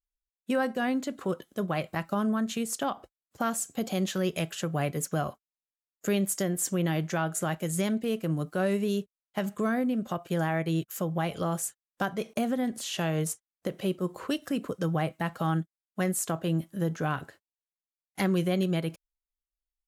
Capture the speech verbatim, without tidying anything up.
You are going to put the weight back on once you stop, plus potentially extra weight as well. For instance, we know drugs like Ozempic and Wegovy have grown in popularity for weight loss, but the evidence shows that people quickly put the weight back on when stopping the drug. And with any medication,